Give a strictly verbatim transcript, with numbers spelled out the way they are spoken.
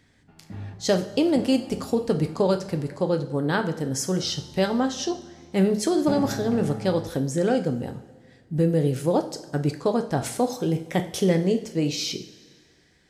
עכשיו, אם נגיד תיקחו את הביקורת כביקורת בונה ותנסו לשפר משהו, הם ימצאו דברים אחרים לבקר אתכם, זה לא ייגמר. במריבות, הביקורת תהפוך לקטלנית ואישית.